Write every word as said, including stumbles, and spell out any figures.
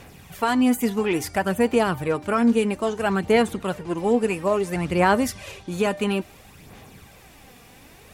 Φάνειας της Βουλής. Καταθέτει αύριο ο πρώην Γενικός Γραμματέας του Πρωθυπουργού Γρηγόρης Δημητριάδης για την